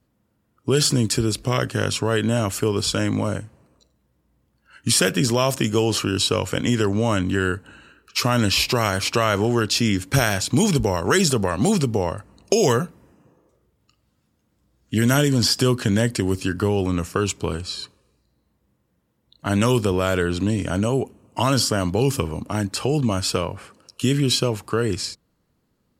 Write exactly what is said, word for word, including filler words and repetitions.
listening to this podcast right now feel the same way. You set these lofty goals for yourself, and either one, you're trying to strive, strive, overachieve, pass, move the bar, raise the bar, move the bar, or you're not even still connected with your goal in the first place. I know the latter is me. I know, honestly, I'm both of them. I told myself, give yourself grace.